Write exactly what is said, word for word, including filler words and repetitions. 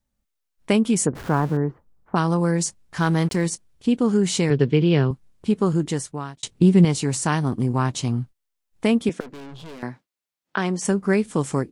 Thank you subscribers, followers, commenters, people who share the video, people who just watch, even as you're silently watching. Thank you for being here. I am so grateful for